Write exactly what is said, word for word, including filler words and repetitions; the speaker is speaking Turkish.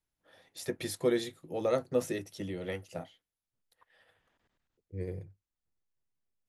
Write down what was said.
İşte psikolojik olarak nasıl etkiliyor renkler? Ee,